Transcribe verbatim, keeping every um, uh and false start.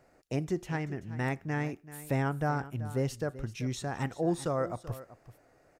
entertainment magnate, founder, investor, producer, and also a prof-